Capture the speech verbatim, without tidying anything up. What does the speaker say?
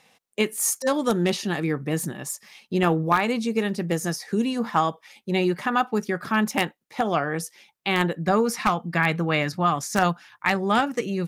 it's still the mission of your business. You know, why did you get into business? Who do you help? You know, you come up with your content pillars and those help guide the way as well. So I love that you've